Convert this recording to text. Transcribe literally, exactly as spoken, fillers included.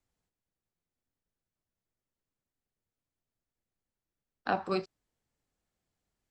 Ah, pues